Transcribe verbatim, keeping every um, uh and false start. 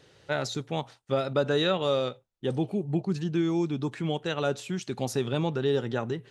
Ouais, à ce point. Bah bah, d'ailleurs, heu, il y a beaucoup beaucoup de vidéos, de documentaires là-dessus, je te conseille vraiment d'aller les regarder.